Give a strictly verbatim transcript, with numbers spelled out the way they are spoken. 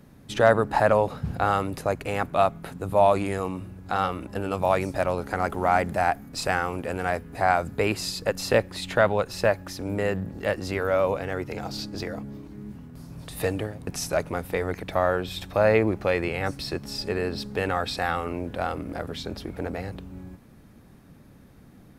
Driver pedal um, to like amp up the volume, um, and then the volume pedal to kind of like ride that sound. And then I have bass at six, treble at six, mid at zero, and everything else zero. Fender, it's like my favorite guitars to play. We play the amps. It's, it has been our sound um, ever since we've been a band.